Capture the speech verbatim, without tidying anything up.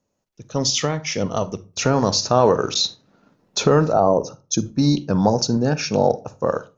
The construction of the Petronas Towers turned out to be a multinational effort.